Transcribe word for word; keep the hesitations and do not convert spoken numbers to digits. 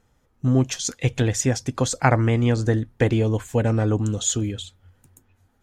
Muchos eclesiásticos armenios del período fueron alumnos suyos.